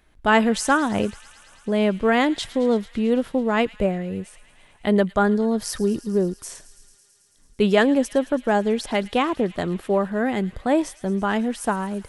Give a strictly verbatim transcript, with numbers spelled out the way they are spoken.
By her side lay a branch full of beautiful ripe berries and a bundle of sweet roots. The youngest of her brothers had gathered them for her and placed them by her side.